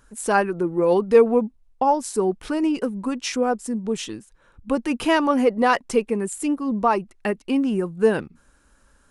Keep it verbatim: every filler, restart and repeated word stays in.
side of the road there were also plenty of good shrubs and bushes, but the camel had not taken a single bite at any of them.